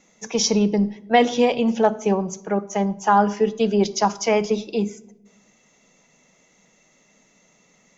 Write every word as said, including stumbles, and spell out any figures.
geschrieben, welche Inflationsprozentzahl für die Wirtschaft schädlich ist.